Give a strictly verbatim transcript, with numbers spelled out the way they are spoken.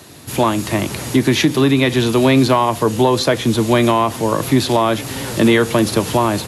flying tank. You can shoot the leading edges of the wings off or blow sections of wing off or a fuselage, and the airplane still flies.